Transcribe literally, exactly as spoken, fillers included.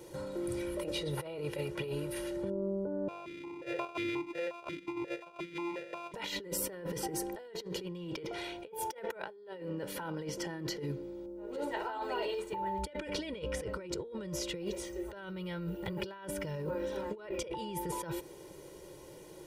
I think she's very, very brave. Specialist services urgently needed. It's Deborah alone that families turn to. Deborah Clinics at Great Ormond Street, Birmingham and Glasgow work to ease the suffering.